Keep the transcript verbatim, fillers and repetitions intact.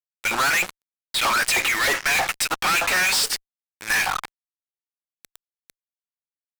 been running. So I'm going to take you right back to the podcast now.